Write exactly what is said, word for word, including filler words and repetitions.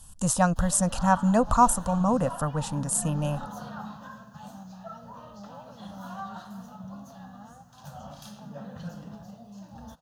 This young person can have no possible motive for wishing to see me.